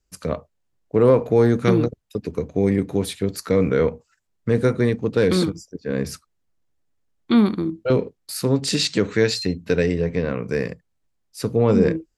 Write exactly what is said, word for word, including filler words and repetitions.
ですか。これはこういう考えうん。方とか、こういう公式を使うんだよ。明確に答えをうん。示すじゃないですか。うん。うん。それをその知識を増やしていったらいいだけなので、そこまでうん。